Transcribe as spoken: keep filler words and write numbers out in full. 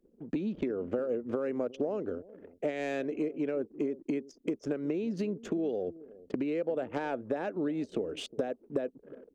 be here very, very much longer. And it, you know, it, it, it's it's an amazing tool to be able to have that resource, that that